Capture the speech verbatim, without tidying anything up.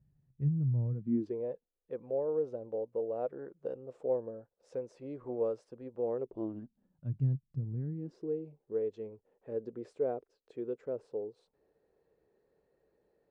In the mode of using it, it more resembled the latter than the former, since he who was to be borne upon it, again deliriously raging, had to be strapped to the trestles.